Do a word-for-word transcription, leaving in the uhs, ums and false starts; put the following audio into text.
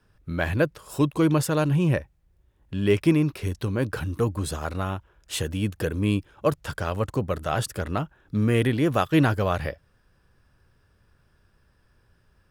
محنت خود کوئی مسئلہ نہیں ہے، لیکن ان کھیتوں میں گھنٹوں گزارنا، شدید گرمی اور تھکاوٹ کو برداشت کرنا میرے لیے واقعی ناگوار ہے۔